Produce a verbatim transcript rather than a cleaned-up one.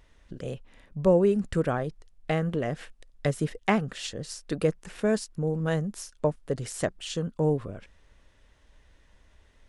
bowing to right and left as if anxious to get the first moments of the reception over.